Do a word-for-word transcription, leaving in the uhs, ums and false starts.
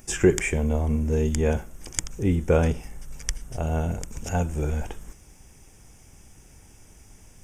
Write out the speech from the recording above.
description on the uh, eBay uh, advert.